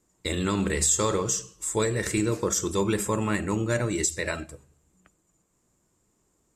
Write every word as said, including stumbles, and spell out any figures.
El nombre Soros fue elegido por su doble forma en húngaro y esperanto.